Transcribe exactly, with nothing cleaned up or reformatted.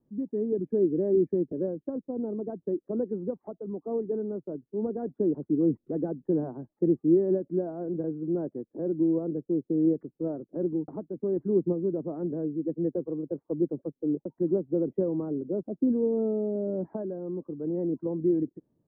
اديته هي بشوي زراري شوي كذا، صار صار ما قعد شيء، خلاك الزقف حتى المقاول قال لنا صاد وما قعد شيء. حكي له لا قعدت لها كريسيات، لا عندها زبنات تحرقوا وعندها شوي سيارات صغار تحرقوا، حتى شويه فلوس موجوده فعندها يجي ثلاثمية ألف أربعمية ألف صبيتهم فصل فصل القص زاد مشاو مع القص. حكي له حاله مقربه يعني بلومبي